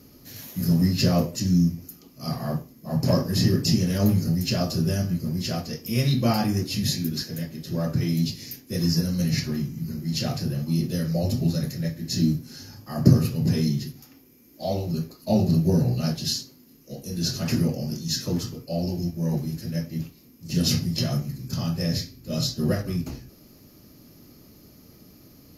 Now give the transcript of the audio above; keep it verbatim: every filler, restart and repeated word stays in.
You can reach out to our, our partners here at T and L. You can reach out to them. You can reach out to anybody that you see that is connected to our page that is in a ministry. You can reach out to them. We, there are multiples that are connected to our personal page all over the, all over the world, not just in this country or on the East Coast, but all over the world. We're connected. Just reach out. You can contact us directly